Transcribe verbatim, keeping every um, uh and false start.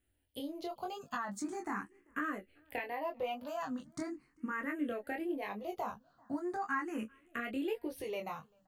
ᱤᱧ ᱡᱚᱠᱷᱚᱱᱤᱧ ᱟᱨᱡᱤ ᱞᱮᱫᱟ ᱟᱨ ᱠᱟᱱᱟᱲᱟ ᱵᱮᱝᱠ ᱨᱮᱭᱟᱜ ᱢᱤᱫᱴᱟᱝ ᱢᱟᱨᱟᱝ ᱞᱚᱠᱟᱨᱤᱧ ᱧᱟᱢ ᱞᱮᱫᱟ ᱩᱱᱫᱚ ᱟᱞᱮ ᱟᱹᱰᱤᱞᱮ ᱠᱩᱥᱤ ᱞᱮᱱᱟ ᱾